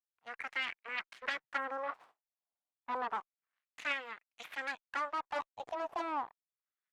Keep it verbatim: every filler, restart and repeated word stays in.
浴衣が決まっております。なので、今日も一緒に頑張っていきましょう。